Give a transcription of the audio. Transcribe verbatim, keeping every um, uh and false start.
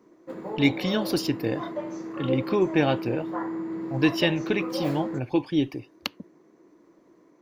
Les clients sociétaires, les coopérateurs, en détiennent collectivement la propriété.